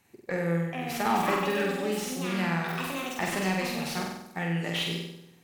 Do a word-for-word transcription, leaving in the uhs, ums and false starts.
Heu, ça en fait de l'avouer, c'est à à s'énerver sur ça, à le lâcher.